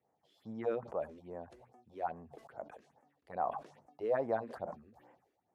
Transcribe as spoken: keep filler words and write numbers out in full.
hier bei mir Jan Köppen. Genau, der Jan Köppen,